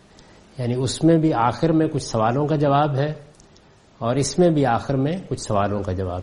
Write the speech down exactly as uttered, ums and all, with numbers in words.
यानी उसमें भी आखिर में कुछ सवालों का जवाब है और इसमें भी आखिर में कुछ सवालों का जवाब